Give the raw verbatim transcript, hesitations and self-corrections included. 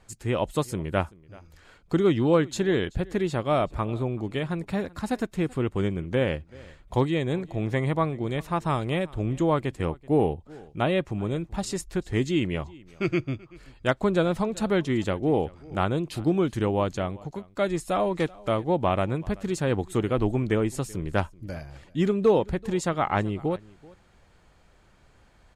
리스트에 없었습니다. 그리고 유월 칠일 패트리샤가 방송국에 한 캐, 카세트 테이프를 보냈는데 거기에는 공생해방군의 사상에 동조하게 되었고 나의 부모는 파시스트 돼지이며 약혼자는 성차별주의자고 나는 죽음을 두려워하지 않고 끝까지 싸우겠다고 말하는 패트리샤의 목소리가 녹음되어 있었습니다. 네. 이름도 패트리샤가 아니고